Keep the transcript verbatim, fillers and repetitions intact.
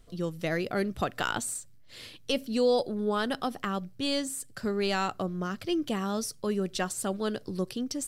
your very own podcasts. If you're one of our biz, career, or marketing gals, or you're just someone looking to